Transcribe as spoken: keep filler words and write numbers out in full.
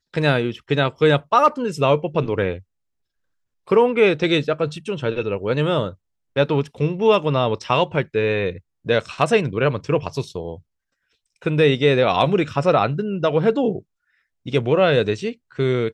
그냥 요즘 그냥 그냥 바 같은 데서 나올 법한 노래. 그런 게 되게 약간 집중 잘 되더라고. 왜냐면 내가 또 공부하거나 뭐 작업할 때 내가 가사 있는 노래 한번 들어봤었어. 근데 이게 내가 아무리 가사를 안 듣는다고 해도 이게 뭐라 해야 되지? 그